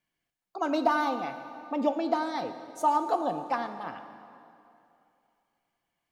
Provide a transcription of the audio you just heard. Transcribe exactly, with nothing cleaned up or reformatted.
ก็มันไม่ได้ไงมันยกไม่ได้ซ้อมก็เหมือนกันอ่ะ